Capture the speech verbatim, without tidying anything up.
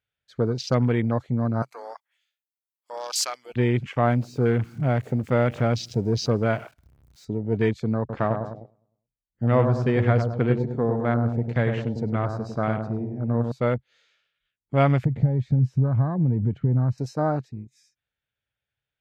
whether it's somebody knocking on our door or somebody trying to uh, convert us to this or that sort of religion or cult. And obviously it has political ramifications in our society and also ramifications to the harmony between our societies.